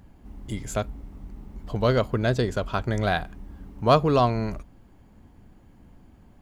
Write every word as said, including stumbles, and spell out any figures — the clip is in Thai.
อีกสักผมว่ากับคุณน่าจะอีกสักพักนึงแหละผมว่าคุณลอง